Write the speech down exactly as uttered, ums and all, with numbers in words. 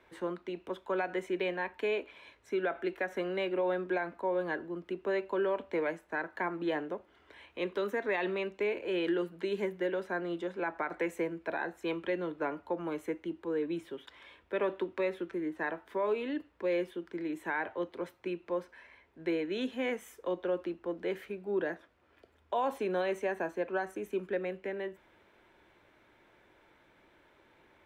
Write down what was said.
Son tipos colas de sirena que si lo aplicas en negro o en blanco o en algún tipo de color te va a estar cambiando. Entonces realmente eh, los dijes de los anillos, la parte central, siempre nos dan como ese tipo de visos. Pero tú puedes utilizar foil, puedes utilizar otros tipos de dijes, otro tipo de figuras. O si no deseas hacerlo así, simplemente en el